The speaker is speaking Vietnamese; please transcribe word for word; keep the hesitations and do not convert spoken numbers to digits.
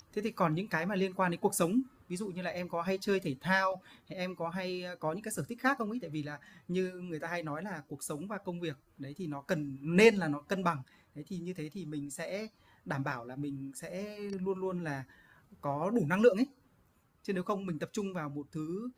Thế thì còn những cái mà liên quan đến cuộc sống, ví dụ như là em có hay chơi thể thao, hay em có hay có những cái sở thích khác không ấy? Tại vì là như người ta hay nói là cuộc sống và công việc đấy thì nó cần nên là nó cân bằng. Đấy thì như thế thì mình sẽ đảm bảo là mình sẽ luôn luôn là có đủ năng lượng ấy. Chứ nếu không mình tập trung vào một thứ